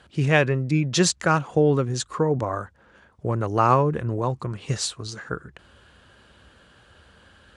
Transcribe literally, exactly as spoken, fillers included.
He had indeed just got hold of his crowbar when a loud and welcome hiss was heard.